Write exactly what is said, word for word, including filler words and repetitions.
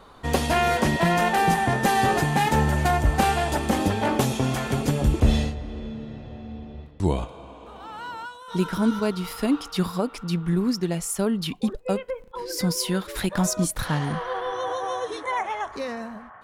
Voix. Les grandes voix du funk, du rock, du blues, de la soul, du hip-hop sont sur Fréquence Mistral.